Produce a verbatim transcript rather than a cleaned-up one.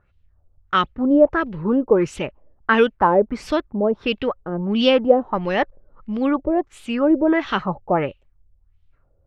আপুনি এটা ভুল কৰিছে আৰু তাৰ পিছত মই সেইটো আঙুলিয়াই দিয়াৰ সময়ত মোৰ ওপৰত চিঞৰিবলৈ সাহস কৰে।